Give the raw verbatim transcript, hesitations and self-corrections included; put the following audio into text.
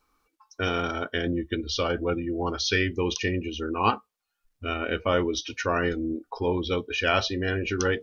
uh, and you can decide whether you want to save those changes or not. Uh, if I was to try and close out the chassis manager right